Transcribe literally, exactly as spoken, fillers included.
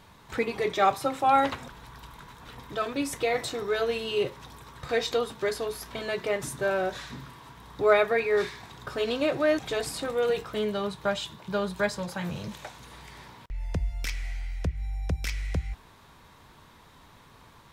pretty good job so far. Don't be scared to really push those bristles in against the wherever you're cleaning it with, just to really clean those brush those bristles, I mean.